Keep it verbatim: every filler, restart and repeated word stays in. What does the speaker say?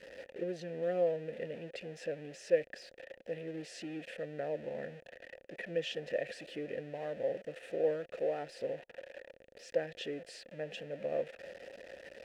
It was in Rome in eighteen seventy-six that he received from Melbourne the commission to execute in marble the four colossal statutes mentioned above.